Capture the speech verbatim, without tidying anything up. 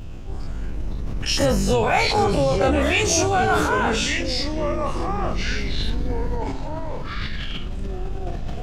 כשאתה זורק אותו, אתה מבין שהוא הנחש.